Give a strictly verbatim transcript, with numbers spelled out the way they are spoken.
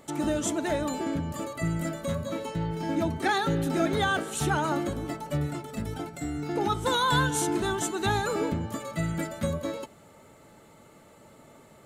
que Deus me deu. Eu canto de olhar fechado, com a voz que Deus me deu.